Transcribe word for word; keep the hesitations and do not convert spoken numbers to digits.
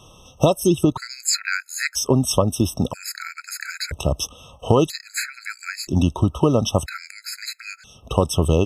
Herzlich willkommen zu der sechsundzwanzigsten Ausgabe des Culture Clubs. Heute entführen wir euch in die Kulturlandschaft Hamburgs Lichtblick, Tor zur Welt,